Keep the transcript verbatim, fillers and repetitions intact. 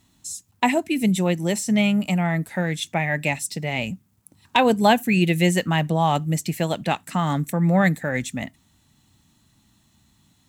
I hope you've enjoyed listening and are encouraged by our guest today. I would love for you to visit my blog, misty phillip dot com, for more encouragement.